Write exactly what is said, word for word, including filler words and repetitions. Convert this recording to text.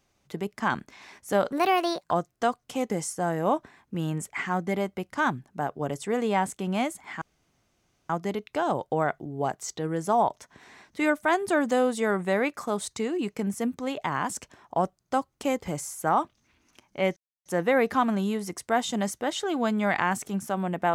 to become. So literally 어떻게 됐어요 means how did it become? But what it's really asking is how, how did it go? Or what's the result? To your friends or those you're very close to, you can simply ask 어떻게 됐어? It's a very commonly used expression, especially when you're asking someone about